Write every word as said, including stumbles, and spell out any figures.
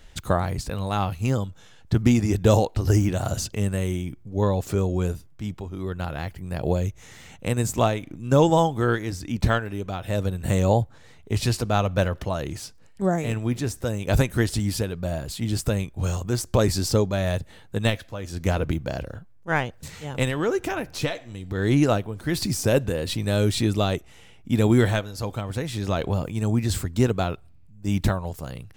Christ and allow him to be the adult to lead us in a world filled with people who are not acting that way. And it's like no longer is eternity about heaven and hell. It's just about a better place. Right. And we just think, I think, Christy, you said it best. You just think, well, this place is so bad, the next place has got to be better. Right. Yeah. And it really kind of checked me, Brie. Like when Christy said this, you know, she was like, you know, we were having this whole conversation. She's like, well, you know, we just forget about the eternal thing.